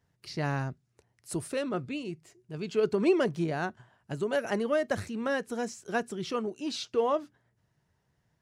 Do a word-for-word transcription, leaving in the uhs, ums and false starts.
כשהצופה מביט, דוד שואל אותו מי מגיע, אז הוא אומר, אני רואה את אחימץ רץ, רץ ראשון, הוא איש טוב,